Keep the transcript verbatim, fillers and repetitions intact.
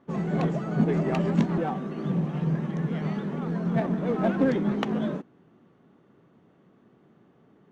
Yeah. Okay, F three.